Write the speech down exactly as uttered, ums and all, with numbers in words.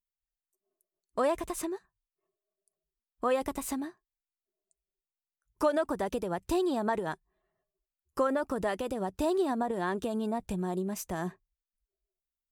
親方様親方様、この子だけでは手に余るあこの子だけでは手に余る案件になってまいりました。